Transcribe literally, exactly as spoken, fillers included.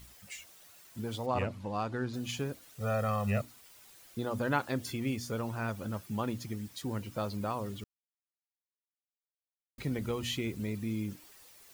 There's a lot yep. of vloggers and shit that, um, yep. you know, they're not M T V, so they don't have enough money to give you two hundred thousand dollars. You can negotiate maybe